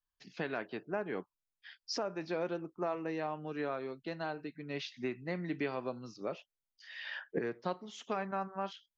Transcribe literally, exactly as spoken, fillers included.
felaketler yok. Sadece aralıklarla yağmur yağıyor. Genelde güneşli, nemli bir havamız var. E, tatlı su kaynağın var.